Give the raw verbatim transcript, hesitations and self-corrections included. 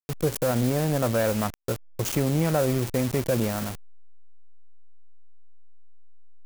straniere nella Wehrmacht o si unì alla Resistenza italiana.